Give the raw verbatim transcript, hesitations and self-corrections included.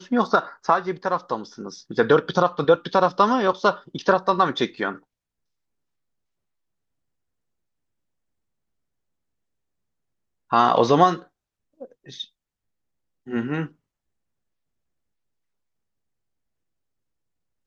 yoksa sadece bir tarafta mısınız? Mesela dört bir tarafta dört bir tarafta mı yoksa iki taraftan da mı çekiyorsun? Ha o zaman hı hı.